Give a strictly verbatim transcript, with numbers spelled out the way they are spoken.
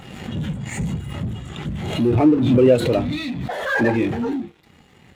बिल्कुल बढ़िया थोड़ा देखिए